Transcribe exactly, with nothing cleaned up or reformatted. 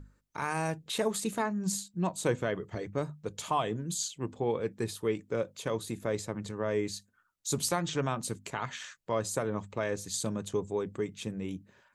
Uh, Chelsea fans, not so favourite paper. The Times reported this week that Chelsea face having to raise substantial amounts of cash by selling off players this summer to avoid breaching the